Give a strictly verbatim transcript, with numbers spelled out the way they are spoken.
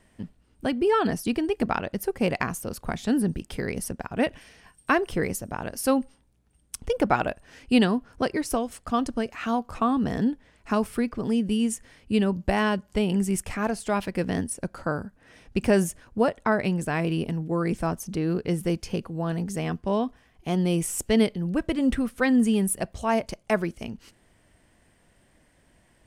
Like, be honest. You can think about it. It's okay to ask those questions and be curious about it. I'm curious about it. So think about it. You know, let yourself contemplate how common, how frequently these, you know, bad things, these catastrophic events occur. Because what our anxiety and worry thoughts do is they take one example and they spin it and whip it into a frenzy and apply it to everything.